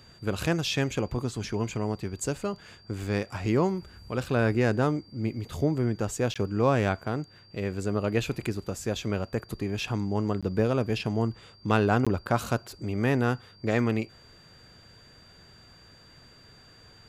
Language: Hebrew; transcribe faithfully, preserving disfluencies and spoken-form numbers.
ולכן השם של הפודקאסט הוא שיעורים שלא למדתי בבית ספר, והיום הולך להגיע אדם מתחום ומתעשייה שעוד לא היה כאן, וזה מרגש אותי כי זו תעשייה שמרתקת אותי, ויש המון מה לדבר עליה, ויש המון מה לנו לקחת ממנה, גם אם אני...